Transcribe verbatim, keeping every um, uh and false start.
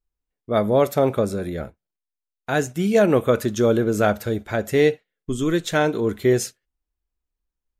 و وارتان کازاریان. از دیگر نکات جالب ضبط‌های پته حضور چند ارکستر